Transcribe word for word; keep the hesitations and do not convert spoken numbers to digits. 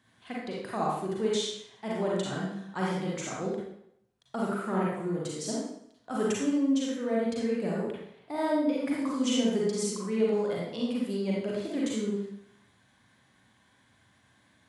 hectic cough with which, at one time, I had been troubled, of a chronic rheumatism, of a twinge of hereditary gout, and, in conclusion, of the disagreeable and inconvenient but hitherto